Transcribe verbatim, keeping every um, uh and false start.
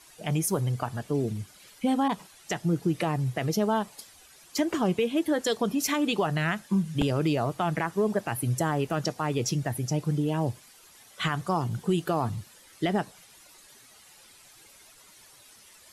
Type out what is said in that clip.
อันนี้ส่วนหนึ่งก่อนมาตูมพี่ว่าจับมือคุยกันแต่ไม่ใช่ว่าฉันถอยไปให้เธอเจอคนที่ใช่ดีกว่านะเดี๋ยวเดี๋ยวตอนรักร่วมกันตัดสินใจตอนจะไปอย่าชิงตัดสินใจคนเดียวถามก่อนคุยก่อนและแบบ